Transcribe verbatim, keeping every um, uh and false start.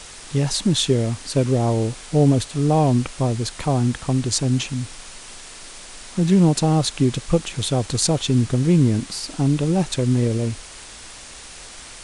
"Yes, monsieur," said Raoul, almost alarmed by this kind condescension. "I do not ask you to put yourself to such inconvenience, and a letter merely."